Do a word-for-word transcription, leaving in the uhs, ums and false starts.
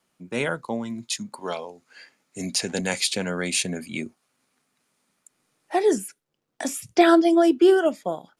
they are going to grow into the next generation of you. That is astoundingly beautiful.